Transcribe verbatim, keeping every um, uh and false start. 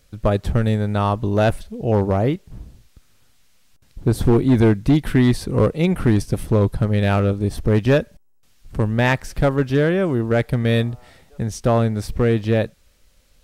by turning the knob left or right. This will either decrease or increase the flow coming out of the spray jet. For max coverage area, we recommend installing the spray jet